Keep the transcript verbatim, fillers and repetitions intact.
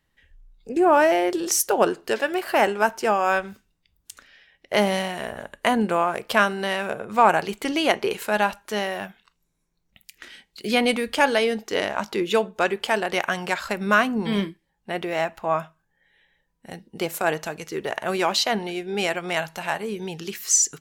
Jag är stolt över mig själv att jag eh, ändå kan eh, vara lite ledig för att eh, Jenny, du kallar ju inte att du jobbar, du kallar det engagemang mm. när du är på det företaget du är. Och jag känner ju mer och mer att det här är ju min livsuppgift.